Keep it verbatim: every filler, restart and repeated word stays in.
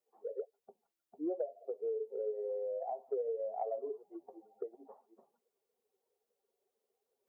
Io penso che eh, anche alla luce dei, dei